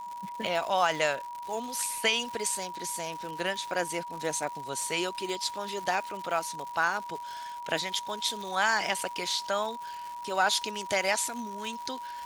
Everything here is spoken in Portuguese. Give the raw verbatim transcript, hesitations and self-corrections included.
É, olha, como sempre, sempre, sempre, um grande prazer conversar com você. E eu queria te convidar para um próximo papo, para a gente continuar essa questão que eu acho que me interessa muito,